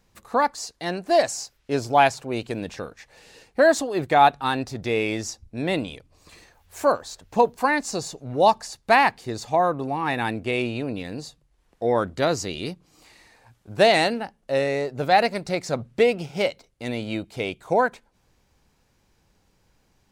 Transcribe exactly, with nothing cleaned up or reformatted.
Crux, and this is Last Week in the Church. Here's what we've got on today's menu. First, Pope Francis walks back his hard line on gay unions, or does he? Then, uh, the Vatican takes a big hit in a U K court.